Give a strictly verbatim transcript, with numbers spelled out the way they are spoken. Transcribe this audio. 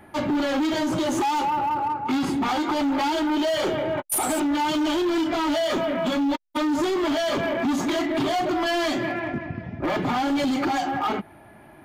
पूरे एविडेंस के साथ इस भाई को न्याय मिले। अगर न्याय नहीं मिलता है, जो मुलजिम है जिसके खेत में ने लिखा